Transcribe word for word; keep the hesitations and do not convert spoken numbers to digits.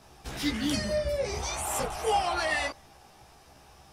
Que lindo! Isso, falling!